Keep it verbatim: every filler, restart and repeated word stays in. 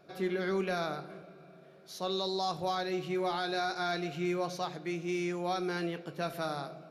العلا صلى الله عليه وعلى آله وصحبه ومن اقتفى.